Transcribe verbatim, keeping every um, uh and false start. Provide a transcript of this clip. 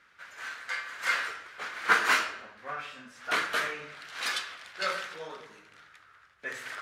Russian stuff, okay? Just closely. Best